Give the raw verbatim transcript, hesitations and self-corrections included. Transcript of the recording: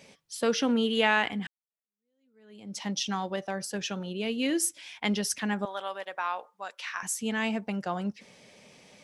social media and really intentional with our social media use, and just kind of a little bit about what Cassie and I have been going through